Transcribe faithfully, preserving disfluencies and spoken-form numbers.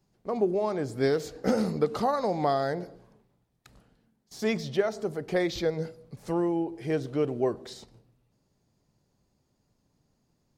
Number one is this: the carnal mind seeks justification through his good works.